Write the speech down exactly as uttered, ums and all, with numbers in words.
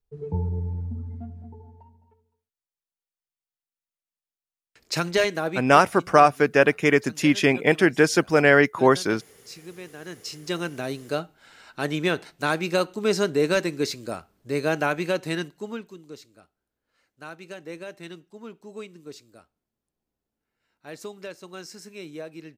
A not-for-profit dedicated to teaching interdisciplinary courses. 지금의 나는 진정한 나인가? 아니면 나비가 꿈에서 내가 된 것인가? 내가 나비가 되는 꿈을 꾼 것인가? 나비가 내가 되는 꿈을 꾸고 있는 것인가? 알쏭달쏭한 스승의 이야기를